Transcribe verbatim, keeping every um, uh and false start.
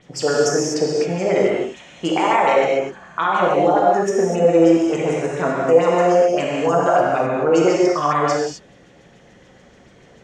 services to the community. He added, I have loved this community. It has become family and one of my greatest honors